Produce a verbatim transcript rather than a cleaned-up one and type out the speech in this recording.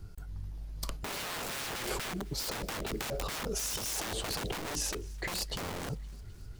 cent vingt-quatre six cent soixante-dix Custine